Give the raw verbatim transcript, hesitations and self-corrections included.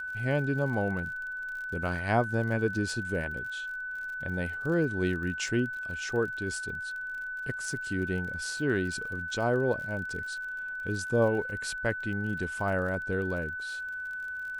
hand in a moment that I have them at a disadvantage, and they hurriedly retreat a short distance, executing a series of gyral antics as though expecting me to fire at their legs.